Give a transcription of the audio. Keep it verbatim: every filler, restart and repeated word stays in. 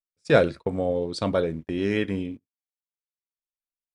especial, como San Valentín y...